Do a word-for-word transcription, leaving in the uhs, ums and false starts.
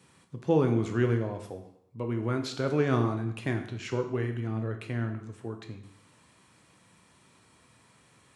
The pulling was really awful, but we went steadily on and camped a short way beyond our cairn of the fourteenth.